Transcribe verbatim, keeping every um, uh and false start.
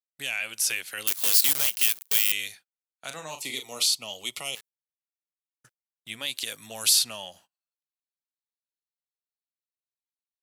Yeah, I would say fairly close. You might get way... I don't know if you get more snow. We probably... You might get more snow.